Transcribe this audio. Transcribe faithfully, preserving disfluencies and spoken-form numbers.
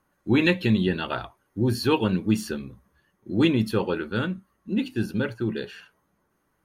Win akken yenɣa wuzzuɣ n wissem, win ittuɣellben nnig tezmert ulac.